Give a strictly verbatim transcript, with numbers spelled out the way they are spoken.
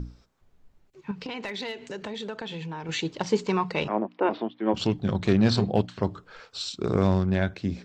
OK, takže, takže dokážeš narušiť. Asi s tým OK. Áno, to... ja som s tým absolútne OK. Nie som otrok z uh, nejakých